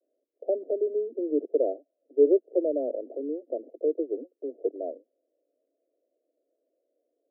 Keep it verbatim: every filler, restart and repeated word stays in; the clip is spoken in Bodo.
थानसालिनि इन्जुरफोरा जोबोद समायना अन्थाइनि दानख'थायफोरजों बुंफबनाय।